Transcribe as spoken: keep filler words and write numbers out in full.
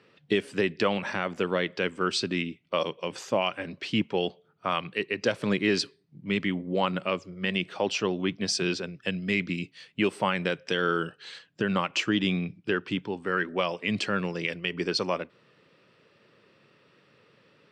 if they don't have the right diversity of, of thought and people, um, it, it definitely is maybe one of many cultural weaknesses, and and maybe you'll find that they're they're not treating their people very well internally, and maybe there's a lot of